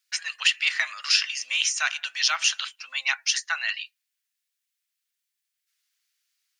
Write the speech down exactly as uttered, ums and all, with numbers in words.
Z pośpiechem ruszyli z miejsca i dobieżawszy do strumienia przystanęli.